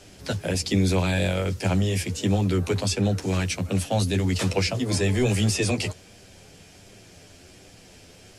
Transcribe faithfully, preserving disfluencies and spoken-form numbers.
Ce qui nous aurait permis effectivement de potentiellement pouvoir être champion de France dès le week-end prochain. Vous avez vu, on vit une saison qui est